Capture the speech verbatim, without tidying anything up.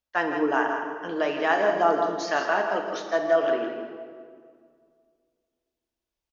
rectangular, enlairada dalt d'un serrat al costat del riu.